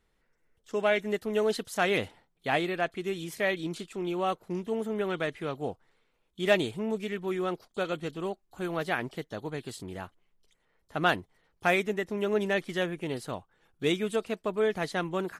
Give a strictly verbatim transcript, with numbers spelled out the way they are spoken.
조 바이든 대통령은 십사일 야이르 라피드 이스라엘 임시총리와 공동성명을 발표하고 이란이 핵무기를 보유한 국가가 되도록 허용하지 않겠다고 밝혔습니다. 다만 바이든 대통령은 이날 기자회견에서 외교적 해법을 다시 한번